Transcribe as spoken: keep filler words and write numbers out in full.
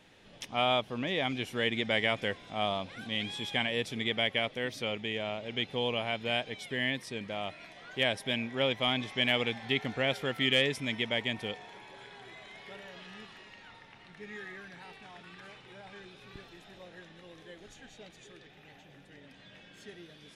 Uh, for me, I'm just ready to get back out there. Uh, I mean, it's just kind of itching to get back out there, so it'd be uh, it'd be cool to have that experience. And uh, yeah, it's been really fun, just being able to decompress for a few days and then get back into it. Gunnar, I mean, you've been here a year and a half now. I mean, you're out, you're out here, you see these people out here in the middle of the day. What's your sense of sort of the connection between City and this